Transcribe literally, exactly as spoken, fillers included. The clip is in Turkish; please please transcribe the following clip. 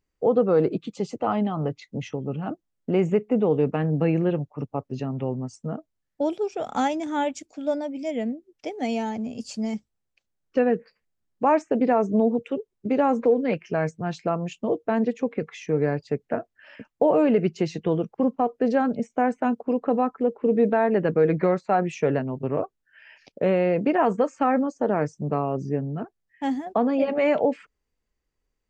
O da böyle iki çeşit aynı anda çıkmış olur hem. Lezzetli de oluyor. Ben bayılırım kuru patlıcan dolmasına. Olur, aynı harcı kullanabilirim, değil mi yani içine? Evet. Varsa biraz nohutun, biraz da onu eklersin, haşlanmış nohut. Bence çok yakışıyor gerçekten. O öyle bir çeşit olur. Kuru patlıcan istersen kuru kabakla, kuru biberle de böyle görsel bir şölen olur o. Ee, biraz da sarma sararsın daha az yanına. Hı hı. Ana yemeğe of